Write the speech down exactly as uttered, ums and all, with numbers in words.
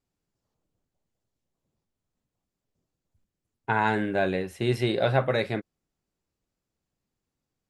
Ándale, sí, sí. O sea, por ejemplo,